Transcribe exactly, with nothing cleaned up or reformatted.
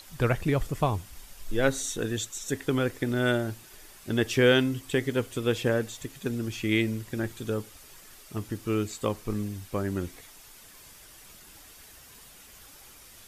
directly off the farm? Yes, I just stick the milk in a in a churn, take it up to the shed, stick it in the machine, connect it up, and people stop and buy milk.